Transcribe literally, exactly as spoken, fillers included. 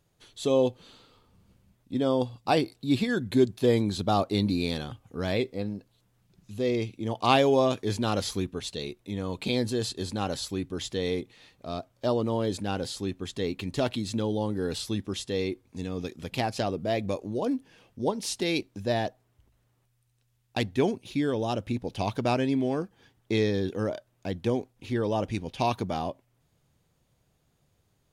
So, you know, I you hear good things about Indiana, right? And they, you know, Iowa is not a sleeper state. You know, Kansas is not a sleeper state. Uh, Illinois is not a sleeper state. Kentucky's no longer a sleeper state. You know, the, the cat's out of the bag. But one one state that I don't hear a lot of people talk about anymore is, or I don't hear a lot of people talk about